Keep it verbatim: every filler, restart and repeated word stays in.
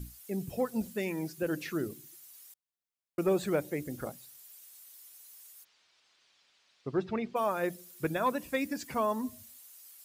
important things that are true for those who have faith in Christ. So verse twenty-five, but now that faith has come,